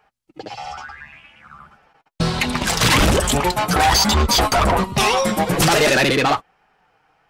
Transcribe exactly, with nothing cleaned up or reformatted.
别别别别别别别别